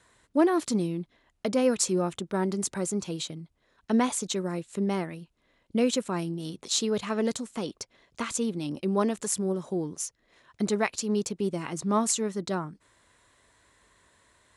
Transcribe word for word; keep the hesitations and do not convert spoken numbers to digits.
One afternoon, a day or two after Brandon's presentation, a message arrived from Mary, notifying me that she would have a little fete that evening in one of the smaller halls, and directing me to be there as master of the dance.